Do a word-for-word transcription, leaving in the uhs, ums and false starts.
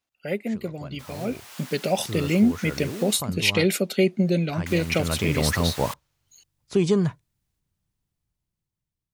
Reagan gewann die Wahl und bedachte Ling mit dem Posten des stellvertretenden Landwirtschaftsministers.